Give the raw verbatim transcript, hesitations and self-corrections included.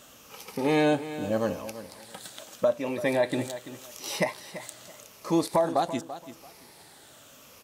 Yeah, you never know. It's about the only thing I can... Yeah. Coolest part about these...